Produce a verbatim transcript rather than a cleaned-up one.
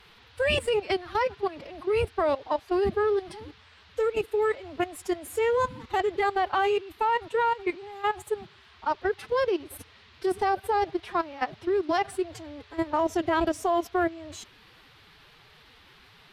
freezing in High Point and Greensboro, also in Burlington, thirty-four in Winston-Salem. Headed down that I eighty-five drive, you're going to have some upper twenties just outside the Triad through Lexington and also down to Salisbury and